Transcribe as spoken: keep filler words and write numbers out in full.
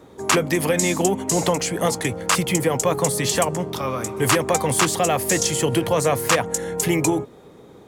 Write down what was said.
Club des vrais négros, longtemps que je suis inscrit. Si tu ne viens pas quand c'est charbon, travail. Ne viens pas quand ce sera la fête, je suis sur deux trois affaires. Flingo.